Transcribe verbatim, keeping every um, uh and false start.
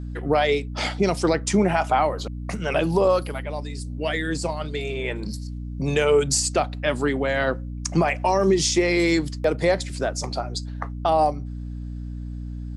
right, you know, for like two and a half hours. And then I look and I got all these wires on me and nodes stuck everywhere. My arm is shaved. Got to pay extra for that sometimes. Um,